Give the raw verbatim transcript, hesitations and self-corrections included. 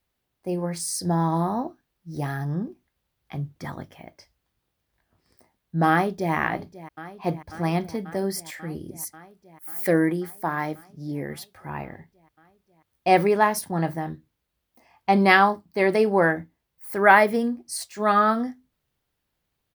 They were small, young, and delicate. My dad had planted those trees thirty-five years prior. Every last one of them. And now there they were, thriving, strong,